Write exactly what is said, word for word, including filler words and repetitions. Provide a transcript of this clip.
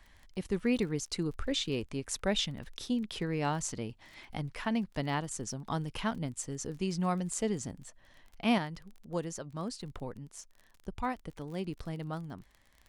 If the reader is to appreciate the expression of keen curiosity and cunning fanaticism on the countenances of these Norman citizens, and, what is of most importance, the part that the lady played among them,